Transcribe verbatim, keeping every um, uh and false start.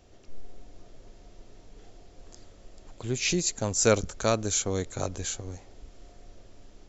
включить концерт кадышевой кадышевой